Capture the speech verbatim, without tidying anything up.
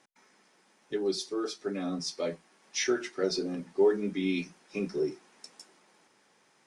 It was first pronounced by church president Gordon B. Hinckley.